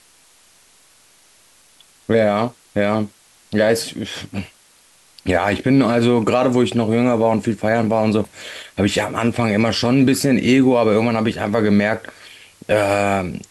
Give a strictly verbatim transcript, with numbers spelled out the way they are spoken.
Ja, ja. Ja, ich, ja, ich bin also, gerade wo ich noch jünger war und viel feiern war und so, habe ich ja am Anfang immer schon ein bisschen Ego, aber irgendwann habe ich einfach gemerkt, ähm,